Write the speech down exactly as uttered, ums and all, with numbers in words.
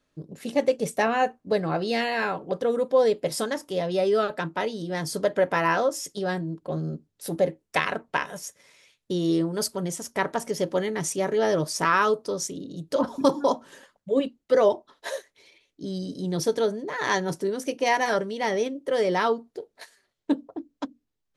Fíjate que estaba, bueno, había otro grupo de personas que había ido a acampar y iban súper preparados, iban con súper carpas y unos con esas carpas que se ponen así arriba de los autos y, y todo muy pro. Y, y nosotros nada, nos tuvimos que quedar a dormir adentro del auto